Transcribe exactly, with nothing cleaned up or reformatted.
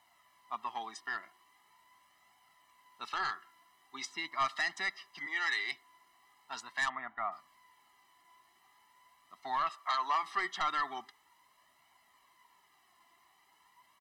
of the Holy Spirit. The third, we seek authentic community as the family of God. The fourth, our love for each other will